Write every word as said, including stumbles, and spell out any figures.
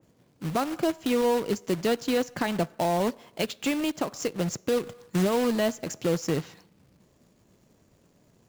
Bunker fuel is the dirtiest kind of oil, extremely toxic when spilled, though less explosive.